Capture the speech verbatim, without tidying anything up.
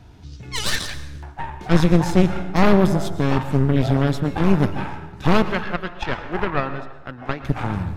As you can see, I wasn't spared from Millie's harassment either. Time to have a chat with the owners and make a plan.